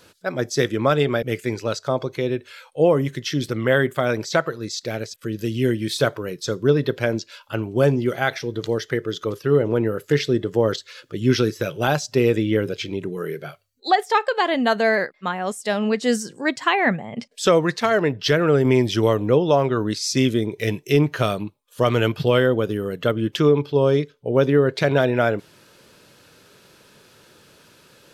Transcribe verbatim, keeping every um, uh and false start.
That might save you money, might make things less complicated, or you could choose the married filing separately status for the year you separate. So it really depends on when your actual divorce papers go through and when you're officially divorced, but usually it's that last day of the year that you need to worry about. Let's talk about another milestone, which is retirement. So retirement generally means you are no longer receiving an income from an employer, whether you're a W two employee or whether you're a ten ninety-nine employee.